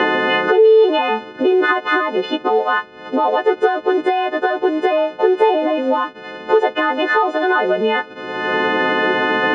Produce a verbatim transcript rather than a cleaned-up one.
นี่มาท่าเดี๋ยวคิดตัวบอกว่าจะเจอคุณเจจะเจอคุณเจคุณเจเลยวะผู้จัดการไม่เข้าซะหน่อยวันเนี้ย